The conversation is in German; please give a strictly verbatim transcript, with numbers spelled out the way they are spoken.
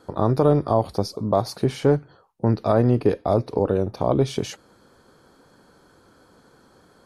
Von anderen auch das Baskische und einige altorientalische Sprachen.